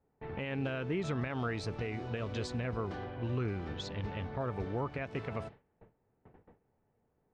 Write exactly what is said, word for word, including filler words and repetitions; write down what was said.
And uh, these are memories that they, they'll just never lose, and, and part of a work ethic of a